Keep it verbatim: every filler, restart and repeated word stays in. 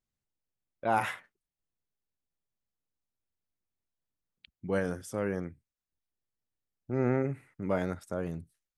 Ah, bueno, está bien. Mm, bueno, está bien.